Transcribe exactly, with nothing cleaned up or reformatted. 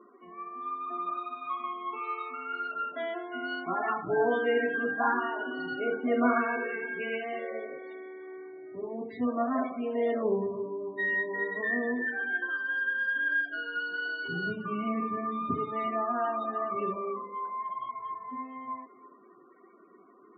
para poder cruzar ese mar que es mucho más dinero. Vivir en primera